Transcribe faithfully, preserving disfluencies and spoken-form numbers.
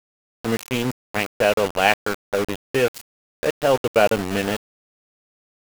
The machine cranked out a lacquer-coated disc that held about a minute